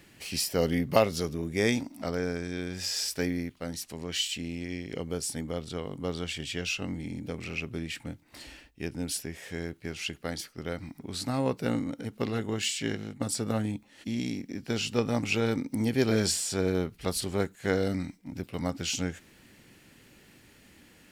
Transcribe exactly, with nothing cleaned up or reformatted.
historii bardzo długiej, ale z tej państwowości obecnej bardzo, bardzo się cieszę i dobrze, że byliśmy jednym z tych pierwszych państw, które uznało tę niepodległość w Macedonii. I też dodam, że niewiele jest placówek dyplomatycznych